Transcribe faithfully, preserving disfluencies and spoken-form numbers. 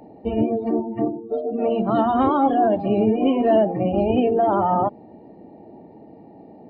निहार धीर नीला